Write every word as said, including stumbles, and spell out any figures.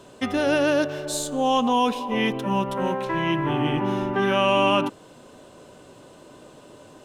でそのひとときに宿